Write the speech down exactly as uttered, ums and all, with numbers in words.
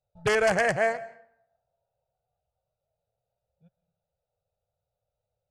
दे रहे हैं।